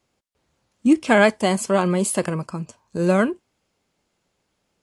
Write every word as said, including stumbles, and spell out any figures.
You can write the answer on my Instagram account. Learn?